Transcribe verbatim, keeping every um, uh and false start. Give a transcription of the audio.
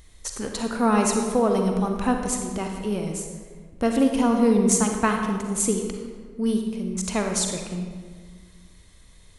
so that her cries were falling upon purposely deaf ears, Beverly Calhoun sank back into the seat, weak and terror-stricken.